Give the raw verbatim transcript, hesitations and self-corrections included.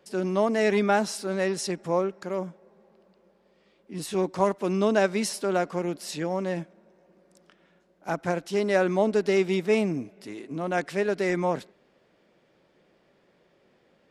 Non è rimasto nel sepolcro, il suo corpo non ha visto la corruzione, appartiene al mondo dei viventi, non a quello dei morti.